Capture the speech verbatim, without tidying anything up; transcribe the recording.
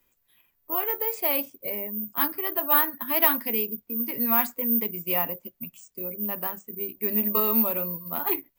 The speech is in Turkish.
Bu arada şey, e, Ankara'da ben her Ankara'ya gittiğimde üniversitemi de bir ziyaret etmek istiyorum. Nedense bir gönül bağım var onunla.